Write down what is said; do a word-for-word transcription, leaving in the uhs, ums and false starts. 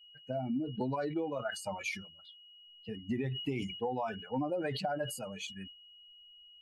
tamam mı? Dolaylı olarak savaşıyorlar. Yani direkt değil, dolaylı. Ona da vekalet savaşı dedi.